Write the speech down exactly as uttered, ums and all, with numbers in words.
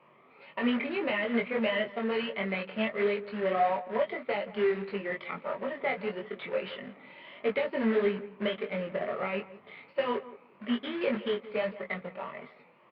I mean, can you imagine if you're mad at somebody and they can't relate to you at all? What does that do to your temper? What does that do to the situation? It doesn't really make it any better, right? So the E in hate stands for empathize.